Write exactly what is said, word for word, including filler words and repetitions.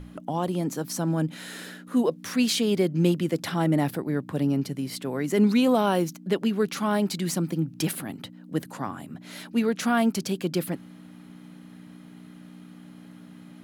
audience of someone who appreciated maybe the time and effort we were putting into these stories and realized that we were trying to do something different with crime. We were trying to take a different